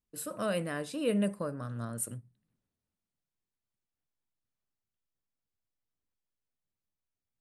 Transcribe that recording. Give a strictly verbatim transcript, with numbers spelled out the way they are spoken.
O enerjiyi yerine koyman lazım.